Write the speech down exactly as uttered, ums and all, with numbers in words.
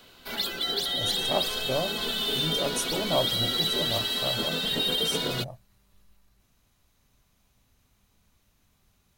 Das Kraftwerk dient als Donaubrücke für Radfahrer und Fußgänger.